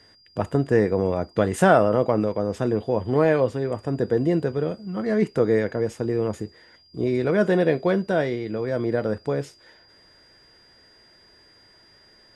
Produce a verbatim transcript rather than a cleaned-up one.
bastante como actualizado, ¿no? Cuando, cuando salen juegos nuevos, soy bastante pendiente, pero no había visto que, que había salido uno así. Y lo voy a tener en cuenta y lo voy a mirar después.